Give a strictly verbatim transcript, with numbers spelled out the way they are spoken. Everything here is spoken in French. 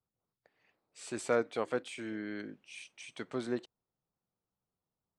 C'est ça, tu, en fait, tu, tu, tu te poses les